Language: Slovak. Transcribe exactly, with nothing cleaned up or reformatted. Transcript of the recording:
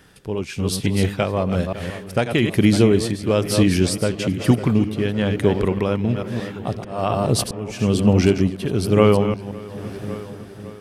spoločnosti nechávame v takej krízovej situácii, že stačí ťuknutie nejakého problému a tá spoločnosť môže byť zdrojom